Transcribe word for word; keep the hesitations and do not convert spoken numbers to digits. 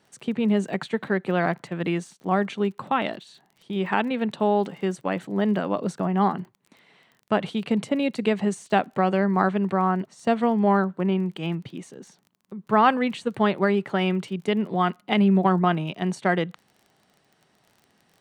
is keeping his extracurricular activities largely quiet. He hadn't even told his wife Linda what was going on. But he continued to give his stepbrother, Marvin Braun, several more winning game pieces. Braun reached the point where he claimed he didn't want any more money and started